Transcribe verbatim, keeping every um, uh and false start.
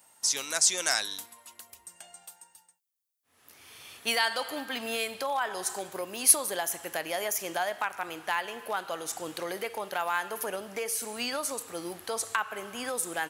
nacional. Y dando cumplimiento a los compromisos de la Secretaría de Hacienda Departamental en cuanto a los controles de contrabando, fueron destruidos los productos aprehendidos durante